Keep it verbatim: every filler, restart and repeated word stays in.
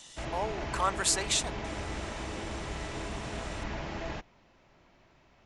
Oh, conversation.